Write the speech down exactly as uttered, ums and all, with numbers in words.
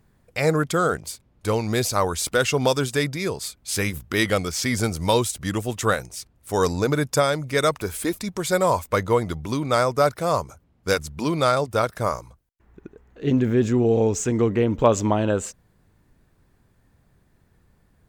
and returns. Don't miss our special Mother's Day deals. Save big on the season's most beautiful trends. For a limited time, get up to fifty percent off by going to Blue Nile dot com. That's Blue Nile dot com. Individual single game plus minus.